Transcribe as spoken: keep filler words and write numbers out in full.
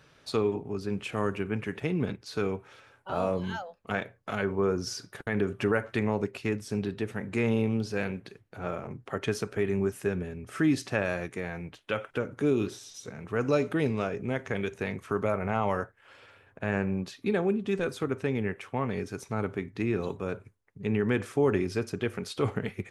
also was in charge of entertainment. So Oh, um, wow. I I was kind of directing all the kids into different games and um, participating with them in freeze tag and Duck Duck Goose and red light, green light and that kind of thing for about an hour. And you know, when you do that sort of thing in your twenties, it's not a big deal, but in your mid forties, it's a different story.